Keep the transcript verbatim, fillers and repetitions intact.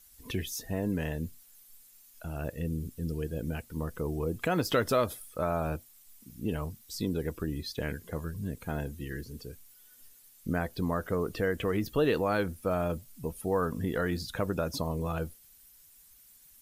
Enter Sandman uh, in in the way that Mac DeMarco would. Kind of starts off, uh, you know, seems like a pretty standard cover, and it kind of veers into Mac DeMarco territory. He's played it live uh, before, he, or he's covered that song live